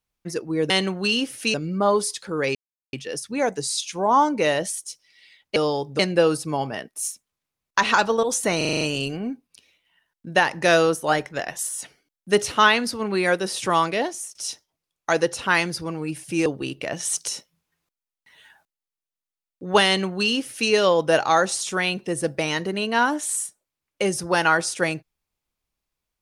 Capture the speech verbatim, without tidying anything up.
that we're and we feel the most courageous. We are the strongest in those moments. I have a little saying that goes like this. The times when we are the strongest are the times when we feel weakest. When we feel that our strength is abandoning us is when our strength